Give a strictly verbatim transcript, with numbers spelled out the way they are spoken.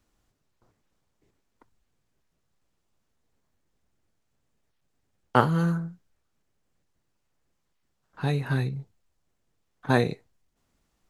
ああ、はいはい。はい。